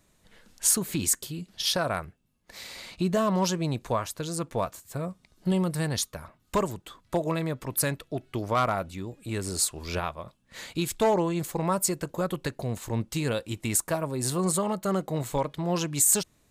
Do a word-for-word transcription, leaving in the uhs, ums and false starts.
Софийски шаран. И да, може би ни плащаш заплатата, но има две неща. Първото, по-големия процент от това радио я заслужава. И второ, информацията, която те конфронтира и те изкарва извън зоната на комфорт, може би също